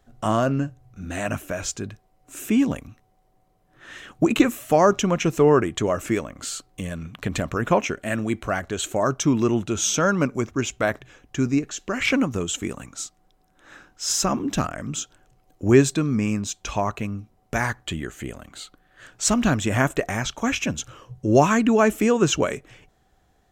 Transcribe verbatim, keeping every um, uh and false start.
unmanifested feeling. We give far too much authority to our feelings in contemporary culture, and we practice far too little discernment with respect to the expression of those feelings. Sometimes wisdom means talking back to your feelings. Sometimes you have to ask questions. Why do I feel this way?